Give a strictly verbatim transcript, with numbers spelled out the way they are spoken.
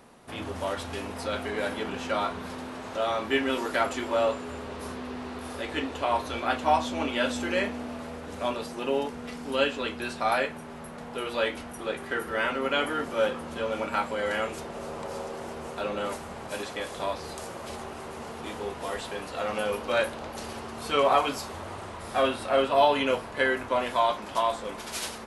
feed the bar spin, so I figured I'd give it a shot. Um, didn't really work out too well. I couldn't toss them. I tossed one yesterday on this little ledge like this high. That was like like curved around or whatever, but they only went halfway around. I don't know. I just can't toss these little bar spins. I don't know. But so I was I was I was all, you know, prepared to bunny hop and toss them.